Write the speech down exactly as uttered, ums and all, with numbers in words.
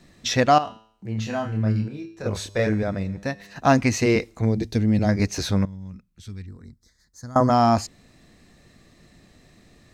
vincerà, vinceranno i Miami Heat, lo spero ovviamente, anche se, come ho detto prima, i Nuggets sono superiori. Sarà una